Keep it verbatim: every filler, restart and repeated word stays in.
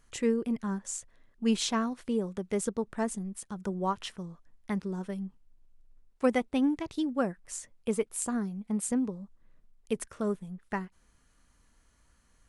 true in us, we shall feel the visible presence of the watchful and loving. For the thing that he works is its sign and symbol, its clothing fact.